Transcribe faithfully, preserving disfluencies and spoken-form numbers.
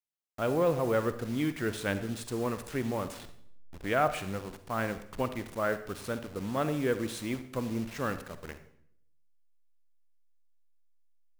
I will, however, commute your sentence to one of three months, with the option of a fine of twenty-five percent of the money you have received from the insurance company.